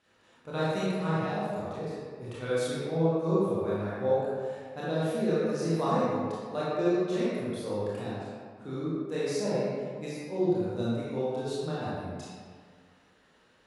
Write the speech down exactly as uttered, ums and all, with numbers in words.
But I think I have got it. It hurts me all over when I walk, and I feel as if I looked like Bill Jacobs' old cat, who, they say, is older than the oldest man in